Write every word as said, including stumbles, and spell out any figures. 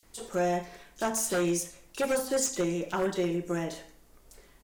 to prayer that says, "Give us this day our daily bread."